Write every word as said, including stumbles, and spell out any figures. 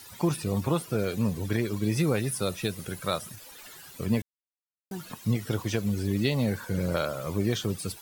В курсе, он просто, ну, в грязи возиться вообще это прекрасно. В некоторых, в некоторых учебных заведениях э, вывешиваются